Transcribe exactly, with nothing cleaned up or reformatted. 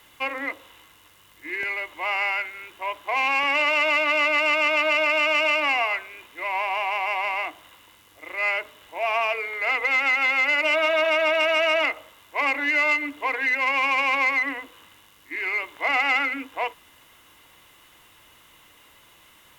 Il vento cangia presso alle vele, corian, corian, il vento